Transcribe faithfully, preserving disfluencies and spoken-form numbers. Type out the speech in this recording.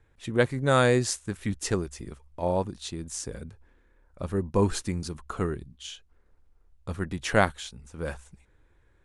She recognized the futility of all that she had said, of her boastings of courage, of her detractions of Ethne.